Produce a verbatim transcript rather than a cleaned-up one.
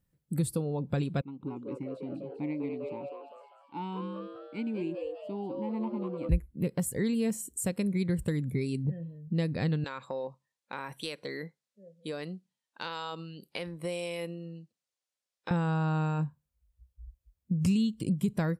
gusto mo magpalipat ng club essentially. Parang ganun siya. Um, anyway, so, nalala ko lang yan. Nag, as early as second grade or third grade, mm-hmm. nag-ano na ako, uh, theater. Mm-hmm. Yun. Um, and then, uh, Glee guitar